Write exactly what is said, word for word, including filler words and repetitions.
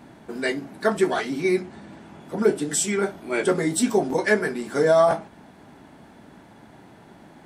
零今次違憲，咁律政司咧就未知告唔告 Emily 佢啊？